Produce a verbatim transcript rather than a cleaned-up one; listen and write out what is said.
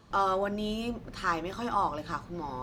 เอ่อวันนี้ถ่ายไม่ค่อยออกเลยค่ะคุณหมอ